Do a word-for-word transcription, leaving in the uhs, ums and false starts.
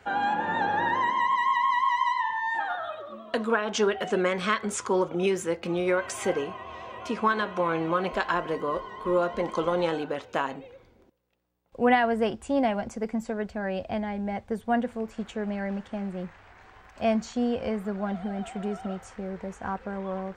A graduate of the Manhattan School of Music in New York City, Tijuana-born Monica Abrego grew up in Colonia Libertad. When I was eighteen, I went to the conservatory and I met this wonderful teacher, Mary McKenzie. And she is the one who introduced me to this opera world.